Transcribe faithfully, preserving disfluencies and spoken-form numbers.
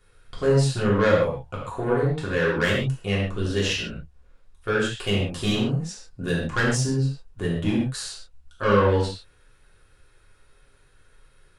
Placed in a row according to their rank and position. First came kings, then princes, then dukes, earls,